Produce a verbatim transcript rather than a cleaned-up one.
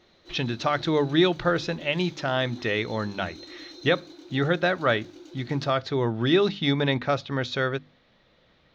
to talk to a real person anytime, day or night. Yep, you heard that right. You can talk to a real human in customer service